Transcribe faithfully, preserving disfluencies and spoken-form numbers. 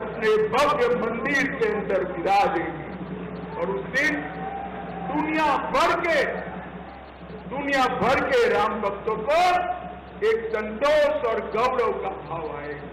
अपने भव्य मंदिर के अंदर विराजेगी और उस दिन दुनिया भर के दुनिया भर के राम भक्तों को एक संतोष और गौरव का भाव आएगा।